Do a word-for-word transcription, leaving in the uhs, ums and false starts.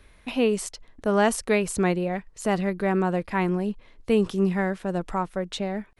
haste, the less grace, my dear," said her grandmother kindly, thanking her for the proffered chair.